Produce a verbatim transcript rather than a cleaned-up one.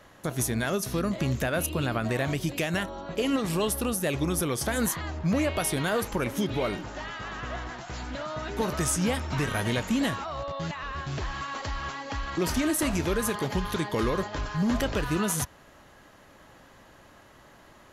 aficionados fueron pintadas con la bandera mexicana en los rostros de algunos de los fans, muy apasionados por el fútbol. Cortesía de Radio Latina. Los fieles seguidores del conjunto tricolor nunca perdieron las